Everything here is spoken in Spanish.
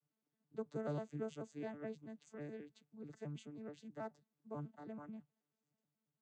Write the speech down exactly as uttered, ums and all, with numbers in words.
Doctorado en Filosofía Rheineck-Friedrich-Wilhelms Universität, Bonn, Alemania.